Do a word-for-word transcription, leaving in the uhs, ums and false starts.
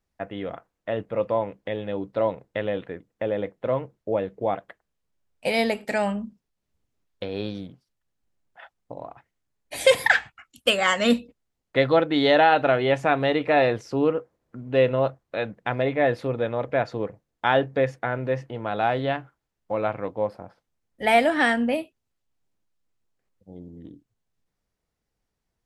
negativa, el protón, el neutrón, el, el, el electrón o el quark. El electrón. Ey, joda. Te gané. ¿Qué cordillera atraviesa América del Sur de no- eh, América del Sur de norte a sur? Alpes, Andes, Himalaya o las Rocosas. La de los Andes. Y